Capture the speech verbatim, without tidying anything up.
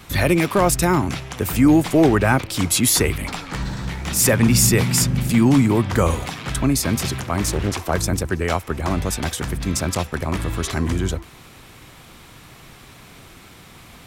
Heading across town, the Fuel Forward app keeps you saving. seventy-six. Fuel your go. twenty cents is a combined savings of five cents every day off per gallon, plus an extra fifteen cents off per gallon for first-time users.